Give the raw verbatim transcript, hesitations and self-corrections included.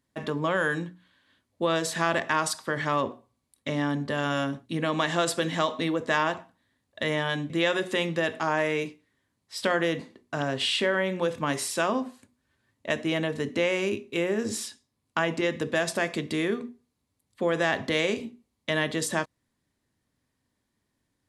had to learn was how to ask for help. And, uh, you know, my husband helped me with that. And the other thing that I started uh, sharing with myself at the end of the day is I did the best I could do for that day. And I just have